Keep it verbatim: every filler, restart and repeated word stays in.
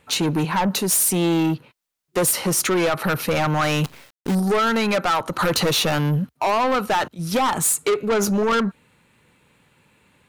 She, we had to see this history of her family, learning about the partition, all of that. Yes, it was more